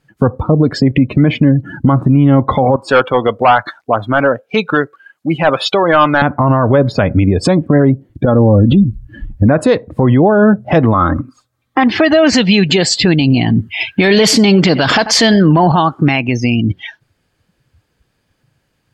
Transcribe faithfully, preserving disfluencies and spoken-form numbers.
For Public Safety Commissioner Montanino called Saratoga Black Lives Matter a hate group. We have a story on that on our website, media sanctuary dot org. And that's it for your headlines. And for those of you just tuning in, you're listening to the Hudson Mohawk Magazine.